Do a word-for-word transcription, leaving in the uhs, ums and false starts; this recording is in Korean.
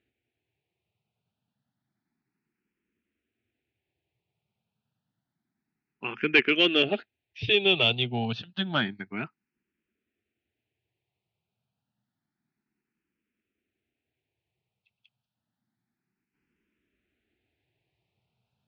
아, 근데 그거는 확신은 아니고 심증만 있는 거야?